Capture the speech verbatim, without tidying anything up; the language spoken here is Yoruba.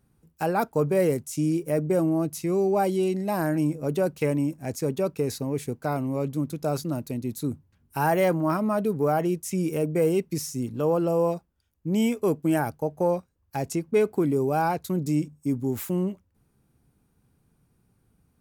alákọ̀ọ́bẹ̀rẹ̀ ti ẹgbẹ́ wọn tí ó wáyé láàrin ọjọ́ kẹrin àti ọjọ́ kẹsàn-án oṣù karùn-ún ọdún two thousand twenty-two. Ààrẹ Muhammadu Buhari ti ẹgbẹ́ A P C lọ́wọ́lọ́wọ́ ní òpin àkọ́kọ́ àti pé kò lè wá tún di ìbò fún